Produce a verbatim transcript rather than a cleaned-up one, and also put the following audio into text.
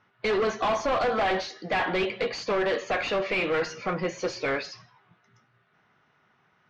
It was also alleged that Lake extorted sexual favors from his sisters.